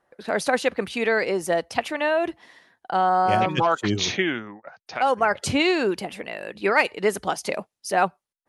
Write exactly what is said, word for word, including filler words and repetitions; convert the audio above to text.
our Starship computer is a Tetranode. Um, yeah, Mark two. two oh, Mark two Tetranode. You're right. It is a plus two. So